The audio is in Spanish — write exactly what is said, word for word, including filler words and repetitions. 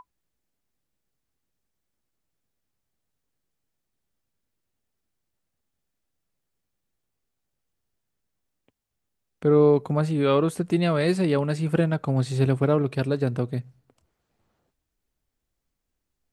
Pero, ¿cómo así? Ahora usted tiene A B S y aún así frena como si se le fuera a bloquear la llanta o qué.